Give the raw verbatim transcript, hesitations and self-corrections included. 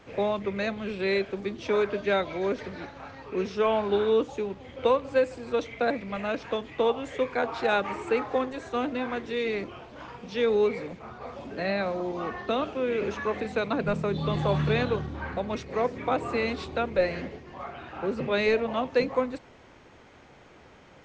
Com do mesmo jeito, vinte e oito de agosto, o João Lúcio, todos esses hospitais de Manaus estão todos sucateados, sem condições nenhuma de, de uso. Né? O, tanto os profissionais da saúde estão sofrendo, como os próprios pacientes também. Os banheiros não têm condições.